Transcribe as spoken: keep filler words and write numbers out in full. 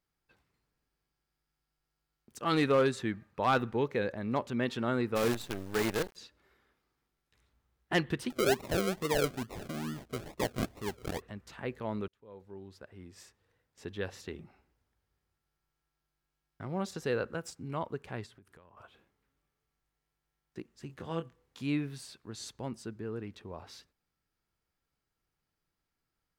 It's only those who buy the book, and not to mention only those who read it, and particularly only for those who choose to step up to the plate and take on the twelve rules that he's suggesting. I want us to see that that's not the case with God. See, see, God gives responsibility to us.